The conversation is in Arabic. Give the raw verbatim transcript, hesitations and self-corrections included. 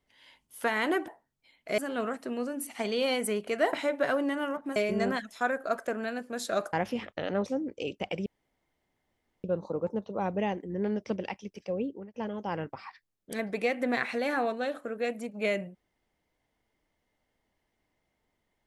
فانا ب- مثلا لو رحت مدن ساحليه زي كده بحب قوي ان انا اروح مثلا ان انا اتحرك اكتر وان انا اتمشى اكتر. تعرفي انا مثلا إيه، تقريبا خروجاتنا بتبقى عباره عن اننا نطلب الاكل تيك اواي ونطلع نقعد على البحر. بجد ما احلاها والله الخروجات دي بجد.